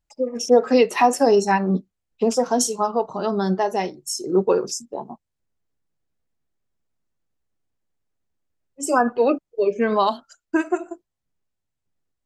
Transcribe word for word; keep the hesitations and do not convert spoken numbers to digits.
就是可以猜测一下，你平时很喜欢和朋友们待在一起，如果有时间呢？你喜欢独处是吗？